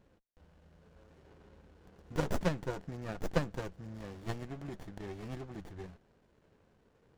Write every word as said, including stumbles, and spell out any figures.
Да отстань ты от меня, отстань ты от меня, я не люблю тебя, я не люблю тебя.